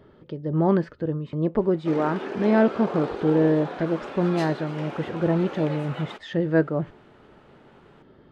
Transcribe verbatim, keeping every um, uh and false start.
takie demony, z którymi się nie pogodziła. No i alkohol, który, tak jak wspomniałaś, on jakoś ogranicza umiejętność trzeźwego